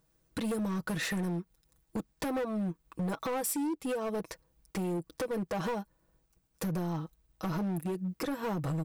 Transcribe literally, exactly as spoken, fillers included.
प्रियमाकर्षणम् उत्तमं न आसीत् यावत् ते उक्तवन्तः तदा अहं व्यग्रः अभवम्।